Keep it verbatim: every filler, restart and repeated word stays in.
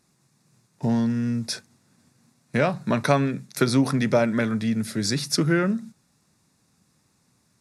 Und ja, man kann versuchen, die beiden Melodien für sich zu hören.